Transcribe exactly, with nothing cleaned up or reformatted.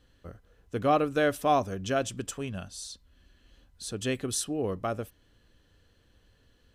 The God of their father, judge between us. So Jacob swore by the